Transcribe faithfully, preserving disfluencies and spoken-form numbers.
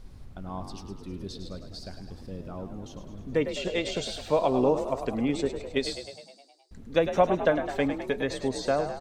an artist would do this as like the second or third album or something? They ch it's just for a love of the music. It's they probably don't think that this will sell.